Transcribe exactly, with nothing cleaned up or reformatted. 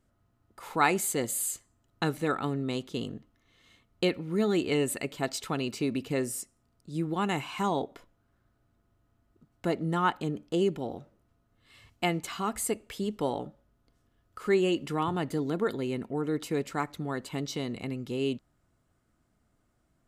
crisis of their own making. It really is a catch twenty-two because you want to help, but not enable. And toxic people create drama deliberately in order to attract more attention and engage.